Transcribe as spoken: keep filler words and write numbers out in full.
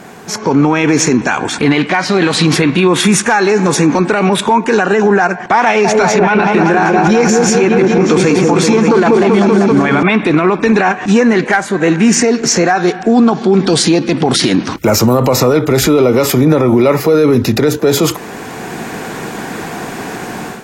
con nueve centavos. En el caso de los incentivos fiscales, nos encontramos con que la regular para esta semana tendrá diecisiete punto seis por ciento, la premium nuevamente no lo tendrá, y en el caso del diésel será de uno punto siete por ciento. La semana pasada el precio de la gasolina regular fue de veintitrés pesos